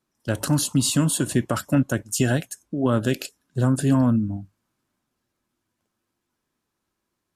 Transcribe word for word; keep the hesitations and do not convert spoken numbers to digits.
La transmission se fait par contact direct ou avec l'environnement.